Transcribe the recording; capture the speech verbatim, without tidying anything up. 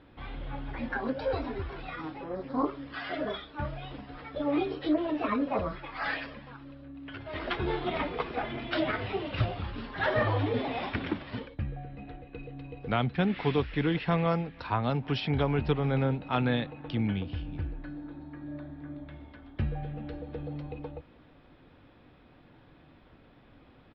그러니까 어떻게 하자는 거야? 어? 그리고 이거 우리 집 비밀냄새 아니잖아. 남편 고독기를 향한 강한 불신감을 드러내는 아내 김미희.